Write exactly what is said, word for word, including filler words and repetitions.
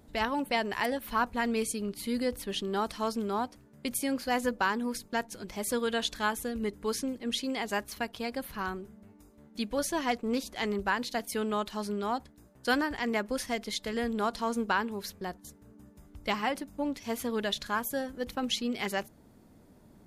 Sperrung werden alle fahrplanmäßigen Züge zwischen Nordhausen Nord bzw. Bahnhofsplatz und Hesseröder Straße mit Bussen im Schienenersatzverkehr gefahren. Die Busse halten nicht an den Bahnstationen Nordhausen Nord, sondern an der Bushaltestelle Nordhausen Bahnhofsplatz. Der Haltepunkt Hesseröder Straße wird vom Schienenersatz